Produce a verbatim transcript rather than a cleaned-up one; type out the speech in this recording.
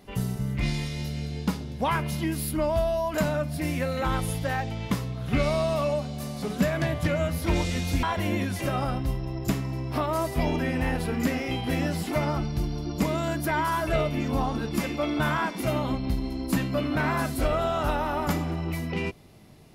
Watch you smolder till you lost that glow. So let me just hold you till it is done, unfolding as we make this run. Words I love you on the tip of my tongue, tip of my tongue.